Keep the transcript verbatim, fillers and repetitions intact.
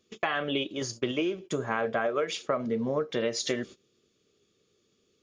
The family is believed to have diverged from the more terrestrial.